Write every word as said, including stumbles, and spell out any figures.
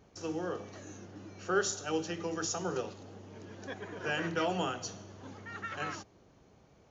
the world. First, I will take over Somerville, then Belmont, and